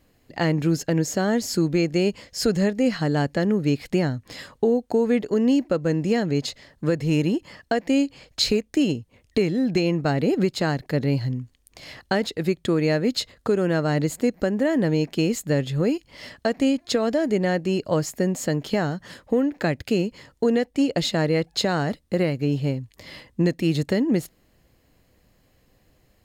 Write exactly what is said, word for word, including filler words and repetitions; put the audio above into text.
ਐਂਡਰੂਜ਼ ਅਨੁਸਾਰ ਸੂਬੇ ਦੇ ਸੁਧਰਦੇ ਹਾਲਾਤਾਂ ਨੂੰ ਵੇਖਦਿਆਂ ਉਹ ਕੋਵਿਡ ਉੱਨੀ ਪਾਬੰਦੀਆਂ ਵਿੱਚ ਵਧੇਰੀ ਅਤੇ ਛੇਤੀ ਢਿੱਲ ਦੇਣ ਬਾਰੇ ਵਿਚਾਰ ਕਰ ਰਹੇ ਹਨ। ਅੱਜ ਵਿਕਟੋਰੀਆ ਵਿੱਚ ਕੋਰੋਨਾ ਵਾਇਰਸ ਦੇ ਪੰਦਰਾਂ ਨਵੇਂ ਕੇਸ ਦਰਜ ਹੋਏ ਅਤੇ ਚੌਦਾਂ ਦਿਨਾਂ ਦੀ ਔਸਤਨ ਸੰਖਿਆ ਹੁਣ ਘਟ ਕੇ ਉਨੱਤੀ ਅਸ਼ਾਰੀਆ ਚਾਰ ਰਹਿ ਗਈ ਹੈ। ਨਤੀਜਤਨ ਮਿਸ